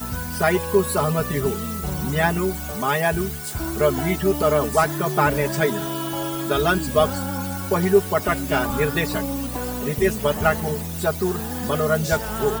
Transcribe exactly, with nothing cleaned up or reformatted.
साइदको सहमति हो, न्यानो, मायालु र मिठो तर वाक्क पार्ने छैन। द लन्च बक्स पहिलो पटकका निर्देशक रितेश बत्राको चतुर मनोरञ्जक हो।